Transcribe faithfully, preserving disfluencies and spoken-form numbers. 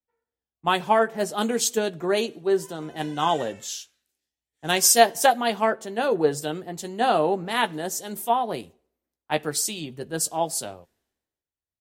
My heart has understood great wisdom and knowledge. And I set, set my heart to know wisdom and to know madness and folly. I perceived this also.